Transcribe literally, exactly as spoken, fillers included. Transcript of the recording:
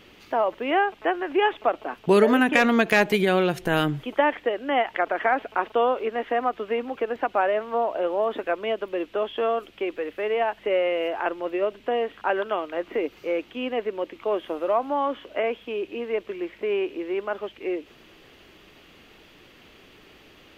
τα οποία ήταν διάσπαρτα. Μπορούμε δηλαδή, να κάνουμε κάτι για όλα αυτά? Κοιτάξτε, ναι, καταρχάς αυτό είναι θέμα του Δήμου και δεν θα παρέμβω εγώ σε καμία των περιπτώσεων και η περιφέρεια σε αρμοδιότητες αλλωνών, έτσι. Εκεί είναι δημοτικός ο δρόμος, έχει ήδη επιληφθεί η δήμαρχος.